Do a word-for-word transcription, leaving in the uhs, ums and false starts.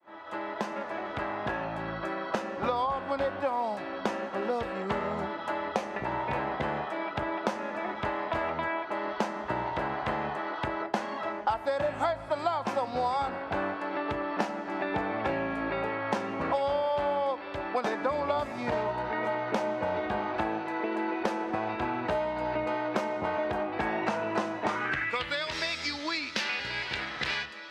Lord, when they don't love you. I said it hurts to love someone. Oh, when they don't love you. Cause they'll make you weak